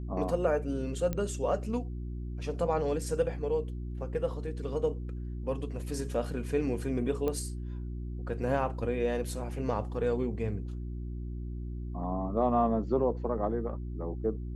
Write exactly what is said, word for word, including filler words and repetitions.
اه. مطلع المسدس وقتله، عشان طبعا هو لسه ذابح مراته. فكده خطية الغضب برضو اتنفذت في آخر الفيلم، والفيلم بيخلص. وكانت نهاية عبقرية يعني، بصراحة فيلم عبقري أوي وجامد. اه لا انا انزله واتفرج عليه بقى لو كده.